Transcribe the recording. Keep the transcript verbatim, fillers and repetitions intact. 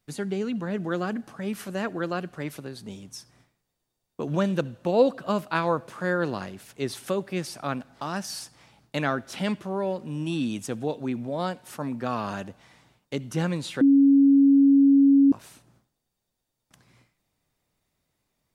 It's our daily bread. We're allowed to pray for that. We're allowed to pray for those needs. But when the bulk of our prayer life is focused on us and our temporal needs of what we want from God, it demonstrates